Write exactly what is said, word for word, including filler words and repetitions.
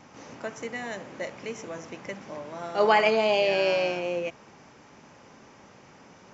consider that place was vacant for a while. A while, yeah, yeah, yeah, yeah, yeah.